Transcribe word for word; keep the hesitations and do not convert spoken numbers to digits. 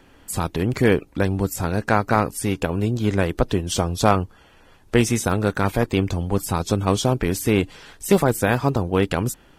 茶短缺，令抹茶嘅價格自舊年以嚟不斷上漲。卑詩省嘅咖啡店同抹茶進口商表示，消費者可能會感